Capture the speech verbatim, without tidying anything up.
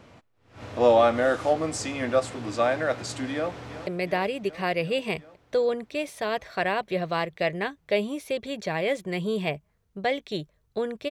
Hello, I'm Eric Holman, Senior Industrial Designer at the studio. जिम्मेदारी दिखा रहे हैं तो उनके साथ खराब व्यवहार करना कहीं से भी जायज़ नहीं है, बल्कि उनके